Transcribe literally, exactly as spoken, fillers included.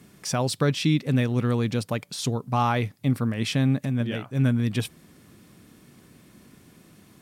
Excel spreadsheet and they literally just like sort by information and then yeah. they and then they just